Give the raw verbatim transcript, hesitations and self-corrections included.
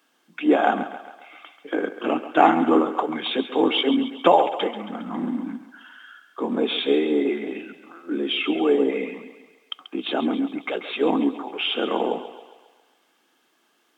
via eh, trattandola come se fosse un totem, non? Come se le sue, diciamo, indicazioni fossero